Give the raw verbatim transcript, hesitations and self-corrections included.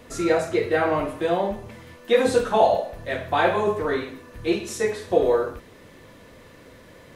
See us get down on film? Give us a call at five oh three, eight six four,